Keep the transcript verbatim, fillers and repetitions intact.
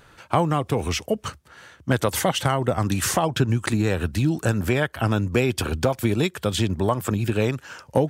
Hou nou toch eens op met dat vasthouden aan die foute nucleaire deal en werk aan een betere. Dat wil ik, dat is in het belang van iedereen, ook